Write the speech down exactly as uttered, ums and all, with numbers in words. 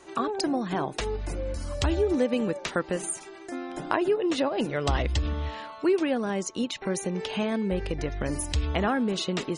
optimal health. Are you living with purpose? Are you enjoying your life? We realize each person can make a difference, and our mission is